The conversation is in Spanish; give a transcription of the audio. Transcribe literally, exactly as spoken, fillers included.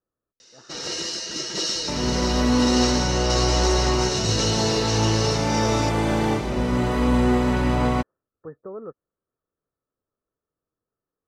Pues todos los